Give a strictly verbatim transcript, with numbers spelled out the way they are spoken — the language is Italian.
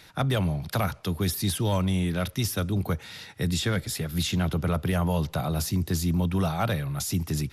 abbiamo tratto questi suoni. L'artista dunque eh, diceva che si è avvicinato per la prima volta alla sintesi modulare, una sintesi